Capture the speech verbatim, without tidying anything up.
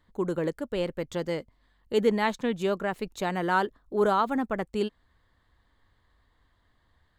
குடுகளுக்கு பெயர் பெற்றது. இது நேஷனல் ஜியோகிராஃபிக் சேனலால் ஒரு ஆவணப்படத்தில்